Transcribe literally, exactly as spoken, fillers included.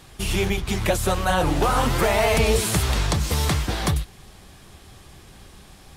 響き重なるワンフレーズ